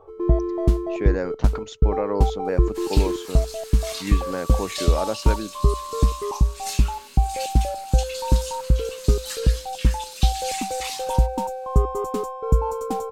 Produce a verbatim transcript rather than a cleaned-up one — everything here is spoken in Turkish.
Şöyle takım sporları olsun veya futbol olsun, yüzme, koşu, ara sıra biz